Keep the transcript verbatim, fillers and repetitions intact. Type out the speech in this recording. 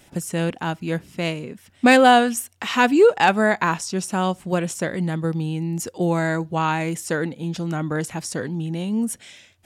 episode of Your Fave. My loves, have you ever asked yourself what a certain number means or why certain angel numbers have certain meanings?